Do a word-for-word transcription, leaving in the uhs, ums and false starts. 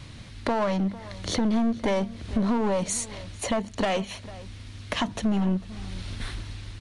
boen, llwynhendy, mhowys, trefdraeth, cadmiwm.